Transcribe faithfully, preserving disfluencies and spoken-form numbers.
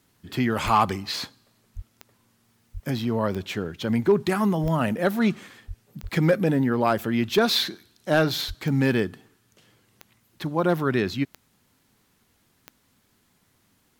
to your hobbies as you are the church. I mean, go down the line. Every commitment in your life, are you just as committed to whatever it is? You